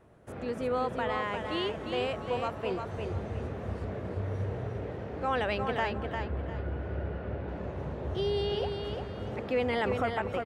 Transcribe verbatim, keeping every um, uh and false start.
Exclusivo para aquí de Boba Fett. ¿Cómo la ven? ¿Qué tal? Y aquí viene la mejor parte.